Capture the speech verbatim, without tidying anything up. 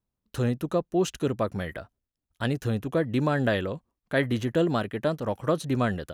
थंय तुका पोस्ट करपाक मेळटा. आनी थंय तुका डिमांड आयलो, काय डिजिटल मार्केटांत रोखडोच डिमांड येता.